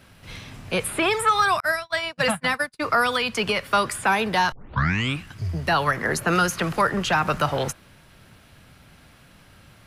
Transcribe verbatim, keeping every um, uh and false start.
It seems a little early, but it's never too early to get folks signed up. Bell ringers, the most important job of the whole